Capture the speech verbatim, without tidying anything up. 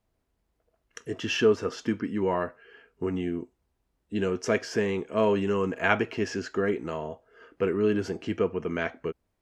It just shows how stupid you are when you, you know, it's like saying, oh, you know, an abacus is great and all, but it really doesn't keep up with a MacBook.